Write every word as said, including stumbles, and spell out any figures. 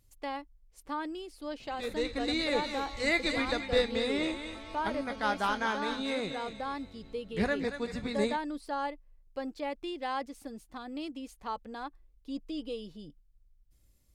स्थानीय स्वशासन परंपरा का एक भी डब्बे में अन्न का दाना नहीं है, प्रावधान कीते गए, घर में कुछ भी नहीं। तदनुसार पंचैती राज संस्थानें दी स्थापना कीती गई ही।